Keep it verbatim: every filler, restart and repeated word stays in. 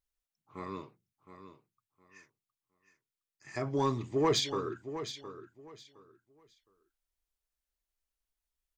I don't know. I don't know. I don't know. Have one's voice heard. Voice heard. Voice heard. Voice heard.